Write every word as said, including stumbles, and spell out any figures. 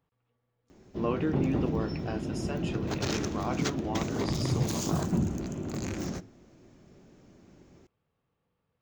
Loder viewed the work as essentially a Roger Waters solo album.